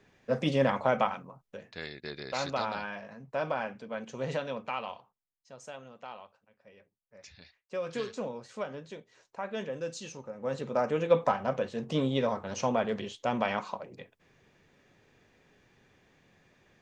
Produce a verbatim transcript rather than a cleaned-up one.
那毕竟两块板嘛，对对对对，单板单板对吧？你除非像那种大佬，像 Sam 那种大佬可能可以，对，就就这种，反正就它跟人的技术可能关系不大，就这个板它本身定义的话，可能双板就比单板要好一点。